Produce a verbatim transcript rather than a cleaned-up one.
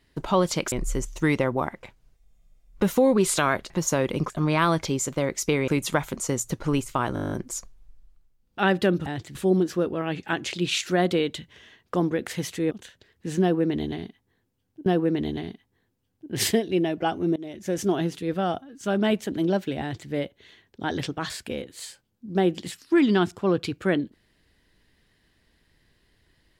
the politics through their work. Before we start, the episode and realities of their experience includes references to police violence. I've done performance work where I actually shredded Gombrick's history. There's no women in it. No women in it. There's certainly no black women in it, so it's not a history of art. So I made something lovely out of it, like little baskets. Made this really nice quality print.